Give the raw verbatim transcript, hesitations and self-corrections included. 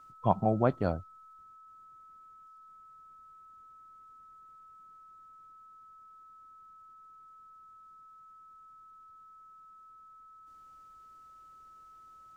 ngọt ngon quá trời.